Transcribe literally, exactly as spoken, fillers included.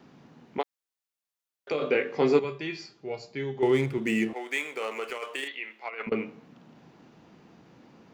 that Conservatives was still going to be holding the majority in Parliament.